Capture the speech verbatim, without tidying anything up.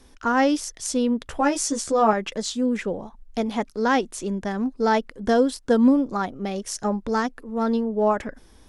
eyes seemed twice as large as usual, and had lights in them like those the moonlight makes on black running water.